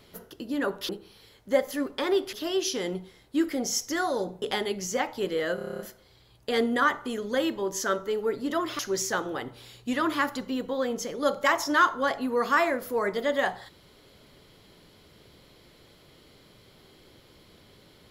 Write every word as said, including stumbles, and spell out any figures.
you know, that through any education, you can still be an executive and not be labeled something where you don't have to with someone. You don't have to be a bully and say, look, that's not what you were hired for, da da da.